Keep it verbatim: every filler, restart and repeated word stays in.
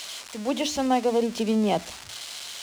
ты будешь со мной говорить или нет?